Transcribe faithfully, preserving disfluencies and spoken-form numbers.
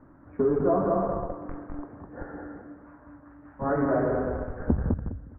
Show yourself. All right, guys.